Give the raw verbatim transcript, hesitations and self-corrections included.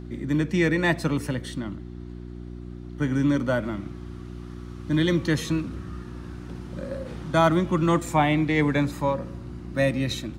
ഇതിൻ്റെ theory natural സെലക്ഷനാണ്, പ്രകൃതി നിർദ്ധാരണമാണ്. ഇതിൻ്റെ limitation, Darwin could not find evidence four variation.